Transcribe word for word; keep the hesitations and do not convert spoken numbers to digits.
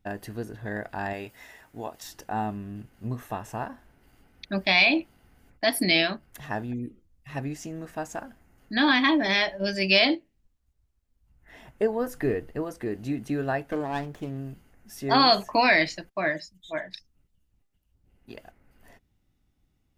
uh, to visit her, I watched um, Mufasa. Okay, that's new. Have you have you seen Mufasa? No, I haven't. Ha- Was it good? It was good. It was good. Do you do you like the Lion King Oh, of series? course, of course, of course. Yeah.